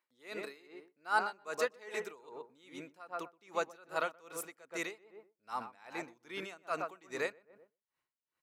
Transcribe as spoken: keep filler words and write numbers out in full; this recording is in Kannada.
ಏನ್ರಿ ನಾನ್ ನನ್ ಬಜೆಟ್ ಹೇಳಿದ್ರು ನೀವ್ ಇಂಥ ತುಟ್ಟಿ ವಜ್ರದ ಹರಳ್ ತೋರಿಸ್ಲಿಕ್ಕತ್ತೀರಿ? ನಾ ಮ್ಯಾಲಿಂದ ಉದ್ರೀನಿ ಅಂತ ಅನ್ಕೊಂಡಿದ್ದೀರೇನ್?